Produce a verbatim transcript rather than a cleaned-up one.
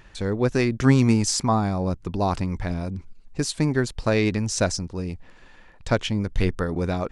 with a dreamy smile at the blotting pad. His fingers played incessantly, touching the paper without